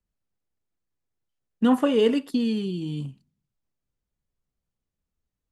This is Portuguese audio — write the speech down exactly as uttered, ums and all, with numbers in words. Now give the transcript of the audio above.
Não foi ele que.